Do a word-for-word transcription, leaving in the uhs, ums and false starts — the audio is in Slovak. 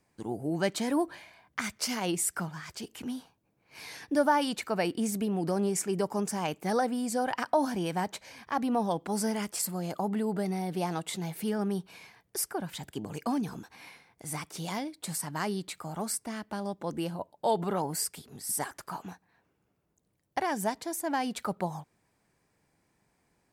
druhú večeru a čaj s koláčikmi. Do vajíčkovej izby mu doniesli dokonca aj televízor a ohrievač, aby mohol pozerať svoje obľúbené vianočné filmy. Skoro všetky boli o ňom. Zatiaľ, čo sa vajíčko roztápalo pod jeho obrovským zadkom. Raz za čas sa vajíčko pohol.